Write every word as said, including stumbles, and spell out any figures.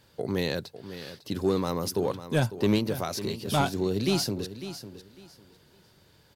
med, at dit hoved er meget, meget stort. Ja. Det mente jeg faktisk ikke. Jeg synes, dit hoved er ligesom det.